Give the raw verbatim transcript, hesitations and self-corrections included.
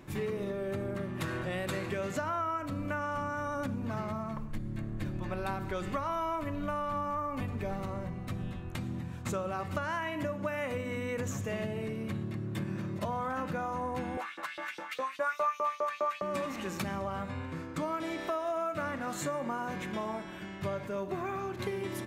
fear. And it goes on and on and on, but my life goes wrong and long and gone. So I'll find a way to stay, or I'll go. Cause now I'm twenty-four, I know so much more, but the world keeps